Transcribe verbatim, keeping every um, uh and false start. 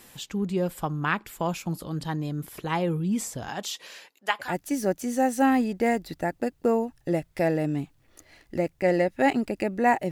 Studie vom Marktforschungsunternehmen Fly Research. Atizɔtizaza yi ɖe dutakpekpewo le kele me. Le kele ƒe ŋkeke bla